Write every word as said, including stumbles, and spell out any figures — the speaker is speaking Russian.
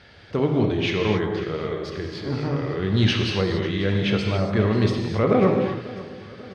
Этого года еще роет, так сказать, нишу свою, и они сейчас на первом месте по продажам.